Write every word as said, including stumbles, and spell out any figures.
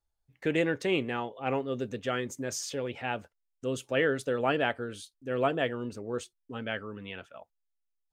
could entertain. Now, I don't know that the Giants necessarily have those players. Their linebackers, their linebacker room is the worst linebacker room in the N F L.